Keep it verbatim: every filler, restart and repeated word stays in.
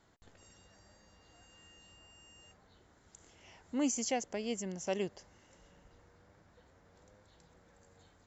мы сейчас поедем на салют